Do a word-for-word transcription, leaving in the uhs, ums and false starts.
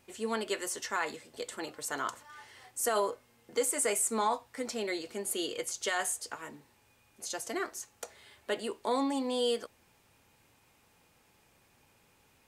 if you want to give this a try, you can get twenty percent off. So this is a small container. You can see it's just um, it's just an ounce, but you only need